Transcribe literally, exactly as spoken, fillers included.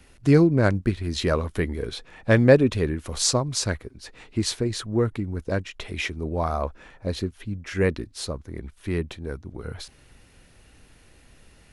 The old man bit his yellow fingers and meditated for some seconds, his face working with agitation the while, as if he dreaded something and feared to know the worst.